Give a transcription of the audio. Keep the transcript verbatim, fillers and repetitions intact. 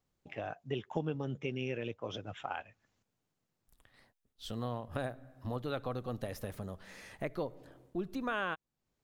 del come mantenere le cose da fare. Sono eh, molto d'accordo con te, Stefano. Ecco, ultima